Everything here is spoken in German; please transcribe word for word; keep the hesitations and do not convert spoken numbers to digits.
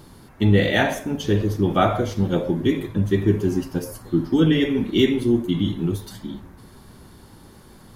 In der ersten tschechoslowakischen Republik entwickelte sich das Kulturleben ebenso wie die Industrie.